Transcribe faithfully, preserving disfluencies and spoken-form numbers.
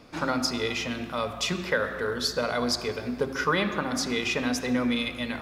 pronunciation of two characters that I was given. The Korean pronunciation, as they know me in